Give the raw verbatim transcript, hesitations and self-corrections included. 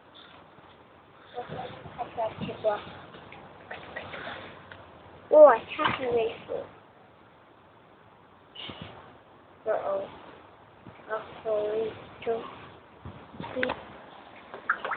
Опять чего? О, сейчас вийшло. Uh-oh. Uh-oh.